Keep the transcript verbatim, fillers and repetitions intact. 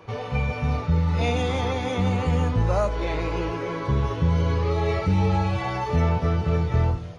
in the game.